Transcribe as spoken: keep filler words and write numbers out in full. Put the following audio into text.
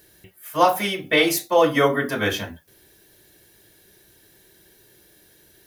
Fluffy Baseball Yogurt Division.